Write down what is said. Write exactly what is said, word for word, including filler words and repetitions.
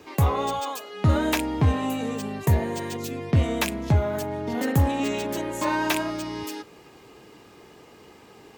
All the things that you've been trying, trying to keep inside.